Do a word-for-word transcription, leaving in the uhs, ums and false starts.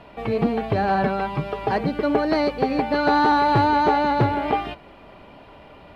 तेरी प्यार अज तुमले ईदवा